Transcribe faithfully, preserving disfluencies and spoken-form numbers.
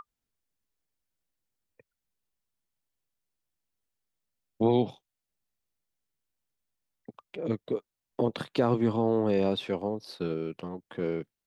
Pour, euh, que- entre carburant et assurance, euh, donc, euh,